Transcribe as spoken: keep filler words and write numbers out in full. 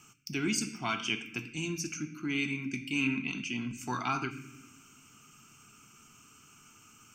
There is a project that aims at recreating the game engine for other